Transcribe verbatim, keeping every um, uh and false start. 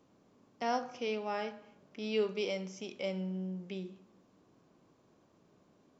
L K Y P U B and C N B